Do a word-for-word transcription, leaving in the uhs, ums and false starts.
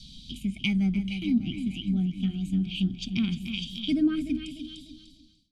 as ever, the Pentax is one thousand H F with a massive